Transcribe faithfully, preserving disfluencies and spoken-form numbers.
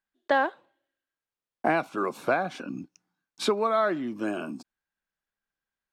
The. After a fashion. So what are you then?